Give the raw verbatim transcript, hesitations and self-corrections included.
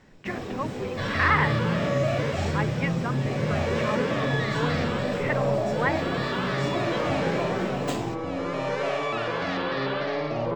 Just hope we can. I'd give something for a jump, get on the way.